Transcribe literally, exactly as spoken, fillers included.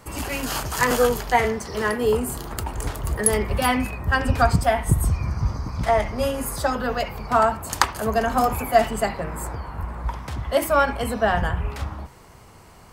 degree angle bend in our knees, and then again, hands across chest, uh, knees shoulder width apart, and we're going to hold for thirty seconds. This one is a burner.